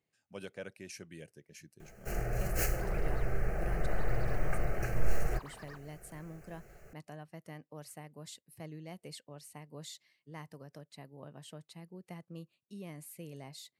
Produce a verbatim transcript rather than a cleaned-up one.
vagy akár a későbbi értékesítésben. Felület számunkra, mert alapvetően országos felület és országos látogatottságú, olvasottságú, tehát mi ilyen széles